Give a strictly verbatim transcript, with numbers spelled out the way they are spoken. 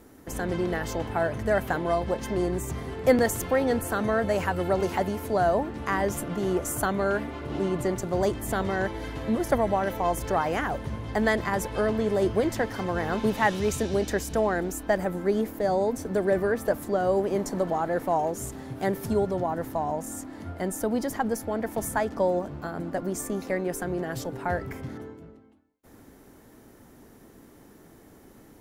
Yosemite National Park, they're ephemeral, which means in the spring and summer they have a really heavy flow. As the summer leads into the late summer, most of our waterfalls dry out. And then as early, late winter come around, we've had recent winter storms that have refilled the rivers that flow into the waterfalls and fuel the waterfalls. And so we just have this wonderful cycle um, that we see here in Yosemite National Park.